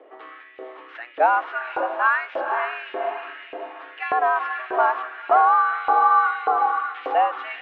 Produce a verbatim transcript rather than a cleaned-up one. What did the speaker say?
Thank God for the nice way. Can't ask for much more. Searching